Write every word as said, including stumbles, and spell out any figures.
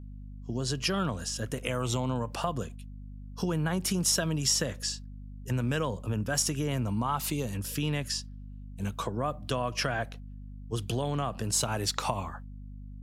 who was a journalist at the Arizona Republic, who in nineteen seventy-six, in the middle of investigating the mafia in Phoenix in a corrupt dog track, was blown up inside his car.